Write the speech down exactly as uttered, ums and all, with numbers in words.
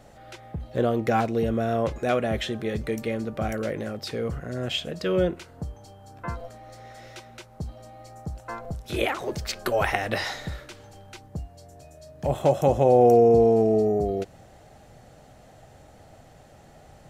an ungodly amount. That would actually be a good game to buy right now too. Uh, should I do it? Yeah, let's go ahead. Oh, ho, ho, ho.